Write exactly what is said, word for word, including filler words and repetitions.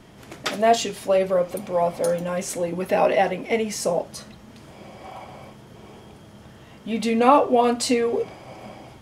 And that should flavor up the broth very nicely without adding any salt. You do not want to